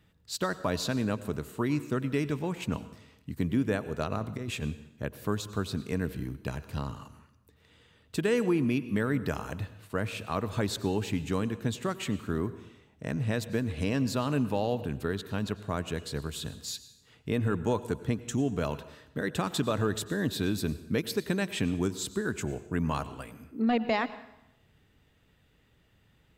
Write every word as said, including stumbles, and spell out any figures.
Start by signing up for the free thirty-day devotional. You can do that without obligation at first person interview dot com. Today we meet Mary Dodd. Fresh out of high school, she joined a construction crew and has been hands-on involved in various kinds of projects ever since. In her book, The Pink Tool Belt, Mary talks about her experiences and makes the connection with spiritual remodeling. My back